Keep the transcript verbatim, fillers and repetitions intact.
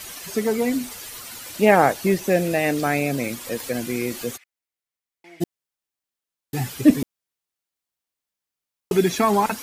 Mexico game? Yeah, Houston and Miami is going to be just. The Deshaun Watson